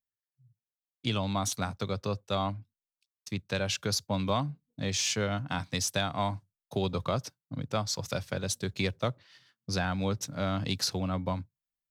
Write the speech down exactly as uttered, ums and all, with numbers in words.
Elon Musk látogatott a Twitteres központba, és átnézte a kódokat, amit a szoftverfejlesztők írtak az elmúlt X hónapban.